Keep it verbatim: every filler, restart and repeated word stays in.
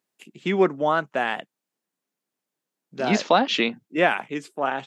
he would want that. that. He's flashy. Yeah, he's flash.